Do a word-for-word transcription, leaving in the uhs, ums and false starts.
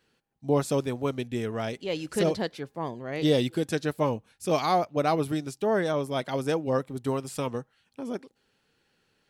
more so than women did, right? Yeah, you couldn't so, touch your phone, right? Yeah, you couldn't touch your phone. So I, when I was reading the story, I was like, I was at work. It was during the summer. I was like,